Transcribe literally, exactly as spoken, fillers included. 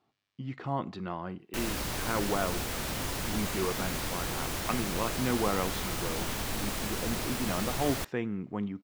you can't deny is how well we do events like that. I mean, like nowhere else in the world. We, and, you know, and the whole thing when you